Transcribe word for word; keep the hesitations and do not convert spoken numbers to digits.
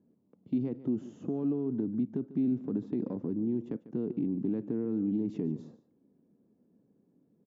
He had to swallow the bitter pill for the sake of a new chapter in bilateral relations.